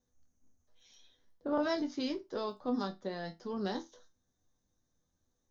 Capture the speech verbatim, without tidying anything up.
Det var veldig fint å komme til Tornes.